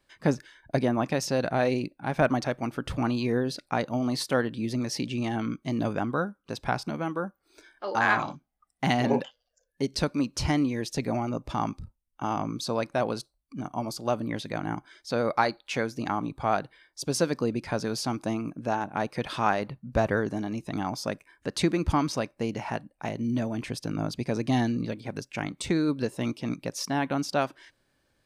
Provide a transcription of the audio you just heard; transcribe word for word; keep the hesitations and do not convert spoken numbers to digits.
Because again, like I said, I, I've had my Type one for twenty years. I only started using the C G M in November, this past November. Oh, wow. Um, and oh. it took me ten years to go on the pump. Um, so like that was no, almost eleven years ago now. So I chose the Omnipod specifically because it was something that I could hide better than anything else. Like the tubing pumps, like they had, I had no interest in those because again, like you have this giant tube, the thing can get snagged on stuff.